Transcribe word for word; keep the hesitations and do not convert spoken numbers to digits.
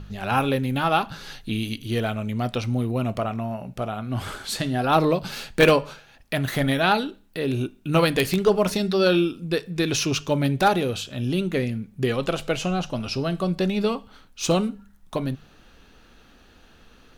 señalarle ni nada, y, y el anonimato es muy bueno para no, para no señalarlo, pero en general el noventa y cinco por ciento del, de, de sus comentarios en LinkedIn de otras personas cuando suben contenido son comentarios